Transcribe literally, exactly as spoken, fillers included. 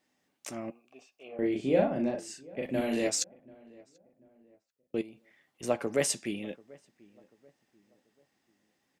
um, this area here, and that's known as our is like a recipe in it.